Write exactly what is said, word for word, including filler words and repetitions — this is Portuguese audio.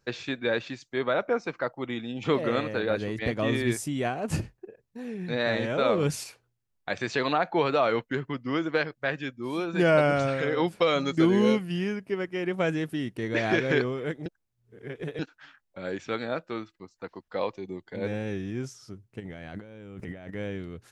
é X- é X P, vale a pena você ficar com o Urilinho jogando, tá É, ligado? mas Tipo, aí vem pegar os aqui. viciados, É, aí é então. osso. Aí vocês chegam no acordo, ó, eu perco duas, e per- perde duas, a gente tá Não, upando, tá ligado? duvido que vai querer fazer, filho. Quem ganhar, ganhou. Aí você vai ganhar todos, pô. Você tá com o counter do Não cara. é isso. Quem ganhar, ganhou. Quem ganhar, ganhou.